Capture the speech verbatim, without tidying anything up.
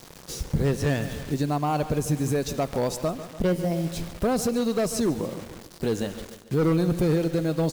Presente. Edinamária Precidizete da Costa. Presente. Francinildo da Silva. Presente. Gerolino Ferreira de Mendonça